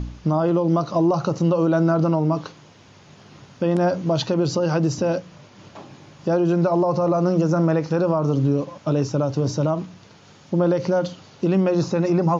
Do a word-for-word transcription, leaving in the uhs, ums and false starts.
nail olmak, Allah katında ölenlerden olmak. Ve yine başka bir sahih hadiste yeryüzünde Allah-u Teala'nın gezen melekleri vardır diyor aleyhissalatü vesselam. Bu melekler ilim meclislerine, ilim